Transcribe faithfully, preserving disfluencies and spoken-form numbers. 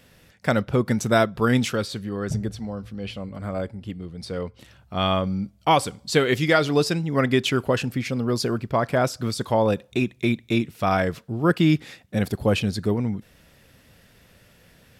kind of poke into that brain trust of yours and get some more information on, on how that can keep moving. So um, awesome. So if you guys are listening, you want to get your question featured on the Real Estate Rookie podcast, give us a call at eight eight eight five rookie. And if the question is a good one,